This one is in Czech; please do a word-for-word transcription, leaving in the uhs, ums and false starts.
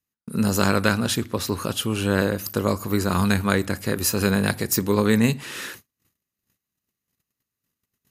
na záhradách našich posluchačů, že v trvalkových záhonech mají také vysazené nějaké cibuloviny.